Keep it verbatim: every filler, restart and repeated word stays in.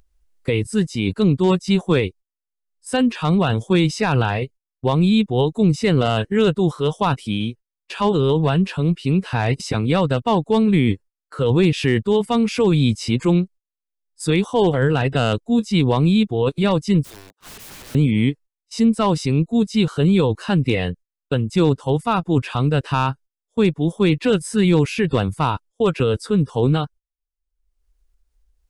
给自己更多机会。三场晚会下来，王一博贡献了热度和话题，超额完成平台想要的曝光率，可谓是多方受益其中。随后而来的估计王一博要进组鱼新造型估计很有看点，本就头发不长的他，会不会这次又是短发或者寸头呢？